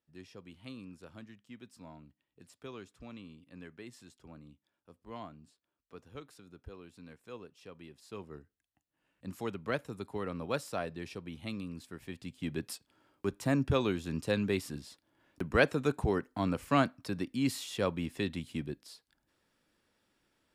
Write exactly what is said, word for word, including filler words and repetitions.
There shall be hangings a hundred cubits long, its pillars twenty, and their bases twenty, of bronze, but the hooks of the pillars and their fillets shall be of silver. And for the breadth of the court on the west side there shall be hangings for fifty cubits, with ten pillars and ten bases. The breadth of the court on the front to the east shall be fifty cubits.